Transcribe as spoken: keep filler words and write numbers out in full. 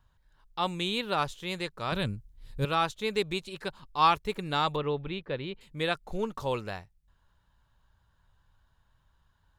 अमीर राश्ट्रें दे कारण राश्ट्रें दे बिच्च इक आर्थिक नाबरोबरी करी मेरा खून खौलदा ऐ।